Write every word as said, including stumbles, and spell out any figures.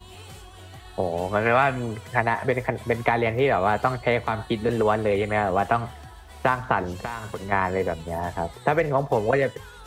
โอ้มันเป็นว่าคณะเป็นเป็นการเรียนที่แบบว่าต้องใช้ความคิดล้วนๆเลยใช่ไหมแบบว่าต้องสร้างสรรค์สร้างผลงานอะไรแบบนี้ครับถ้าเป็นของผมก็จะ